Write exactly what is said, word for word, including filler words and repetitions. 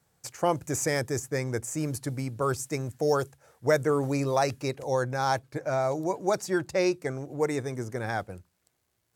Trump-DeSantis thing that seems to be bursting forth, whether we like it or not. Uh, wh- what's your take, and what do you think is going to happen?